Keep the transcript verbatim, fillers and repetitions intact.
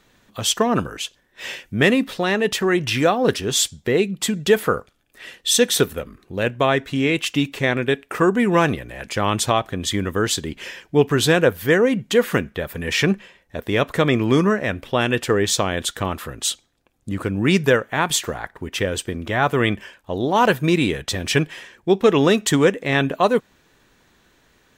astronomers. Many planetary geologists beg to differ. Six of them, led by P H D candidate Kirby Runyon at Johns Hopkins University, will present a very different definition at the upcoming Lunar and Planetary Science Conference. You can read their abstract, which has been gathering a lot of media attention. We'll put a link to it and other